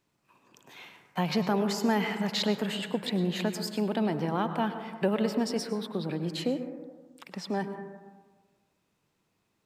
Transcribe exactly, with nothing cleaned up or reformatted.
Takže tam už jsme začali trošičku přemýšlet, co s tím budeme dělat a dohodli jsme si schůzku s rodiči, kde jsme